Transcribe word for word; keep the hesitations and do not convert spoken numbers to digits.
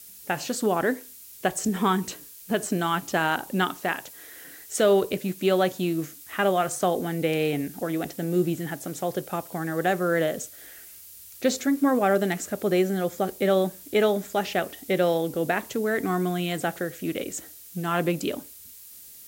That's just water. That's not, that's not, uh, not fat. So if you feel like you've had a lot of salt one day and, or you went to the movies and had some salted popcorn or whatever it is, just drink more water the next couple of days and it'll, fl- it'll, it'll flush out. It'll go back to where it normally is after a few days. Not a big deal.